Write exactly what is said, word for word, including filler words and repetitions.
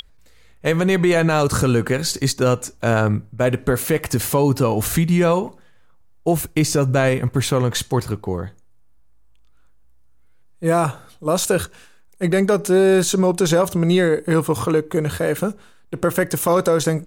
En wanneer ben jij nou het gelukkigst? Is dat um, bij de perfecte foto of video? Of is dat bij een persoonlijk sportrecord? Ja, lastig. Ik denk dat uh, ze me op dezelfde manier heel veel geluk kunnen geven. De perfecte foto is denk